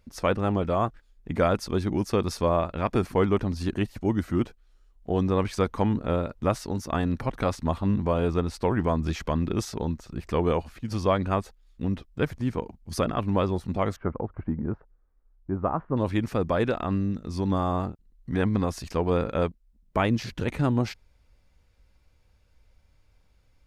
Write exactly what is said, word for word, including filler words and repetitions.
zwei, dreimal da, egal zu welcher Uhrzeit, es war rappelvoll, die Leute haben sich richtig wohl gefühlt. Und dann habe ich gesagt, komm, äh, lass uns einen Podcast machen, weil seine Story wahnsinnig spannend ist und ich glaube, er auch viel zu sagen hat und definitiv auf seine Art und Weise aus dem Tagesgeschäft ausgestiegen ist. Wir saßen dann auf jeden Fall beide an so einer, wie nennt man das, ich glaube, äh, Beinstreckermaschine.